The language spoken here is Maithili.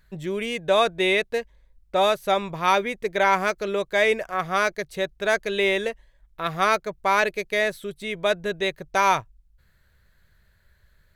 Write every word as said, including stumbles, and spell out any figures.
मंजूरी दऽ देत तऽ सम्भावित ग्राहक लोकनि अहाँक क्षेत्रक लेल अहाँक पार्ककेँ सूचीबद्ध देखताह।